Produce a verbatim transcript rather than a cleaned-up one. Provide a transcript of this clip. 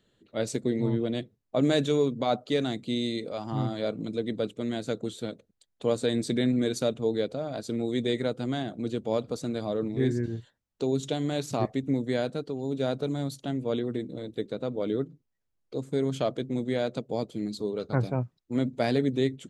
ऐसे कोई मूवी हाँ। बने। और मैं जो बात किया ना कि हम्म। हाँ यार, मतलब कि बचपन में ऐसा कुछ थोड़ा सा इंसिडेंट मेरे साथ हो गया था। ऐसे मूवी देख रहा था मैं, मुझे बहुत पसंद है हॉरर जी मूवीज। जी जी तो उस टाइम मैं जी। शापित मूवी आया था, तो वो ज़्यादातर मैं उस टाइम बॉलीवुड देखता था, बॉलीवुड। तो फिर वो शापित मूवी आया था, बहुत फेमस हो रखा था। अच्छा। मैं पहले भी देख